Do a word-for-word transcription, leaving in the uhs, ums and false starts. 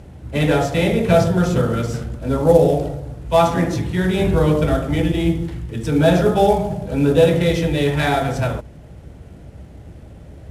and outstanding customer service and their role fostering security and growth in our community. It's immeasurable, and the dedication they have has had